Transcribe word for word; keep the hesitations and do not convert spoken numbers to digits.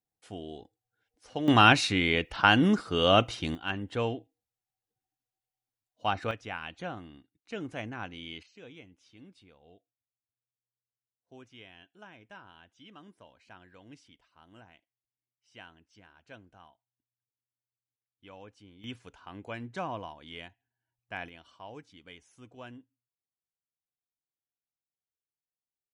父葱麻使弹劾平安州。话说贾政正在那里设宴请酒，忽见赖大急忙走上荣禧堂来，向贾政道：有锦衣府堂官赵老爷带领好几位司官，